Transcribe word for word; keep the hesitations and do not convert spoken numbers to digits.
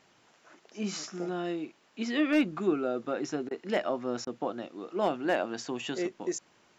it's like it's very good lah but it's a lack of a support network lot of lack of a social support.